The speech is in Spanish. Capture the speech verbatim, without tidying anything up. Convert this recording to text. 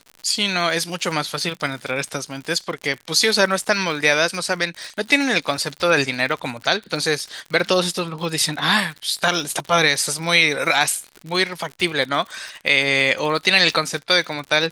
Sí, no, es mucho más fácil penetrar estas mentes porque, pues sí, o sea, no están moldeadas, no saben, no tienen el concepto del dinero como tal. Entonces, ver todos estos lujos dicen, ah, pues está, está padre, eso es muy, ras- muy factible, ¿no? Eh, o no tienen el concepto de como tal.